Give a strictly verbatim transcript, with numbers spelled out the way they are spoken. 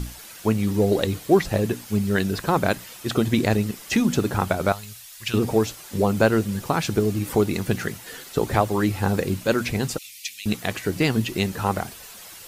when you roll a horse head when you're in this combat, is going to be adding two to the combat value, which is of course one better than the clash ability for the infantry. So cavalry have a better chance of doing extra damage in combat.